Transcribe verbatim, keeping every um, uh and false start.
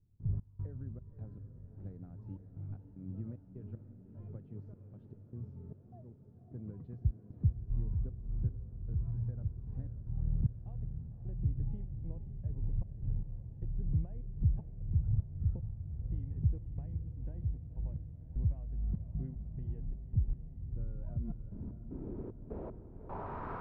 Everybody has a plane R T. You may be a driver, but you'll still watch the kids. The logistics, you'll still sit to set up the tent. I think the team is not able to function. It's the main part of the team. It's the main foundation of it. Without it, we would be here today. So, um.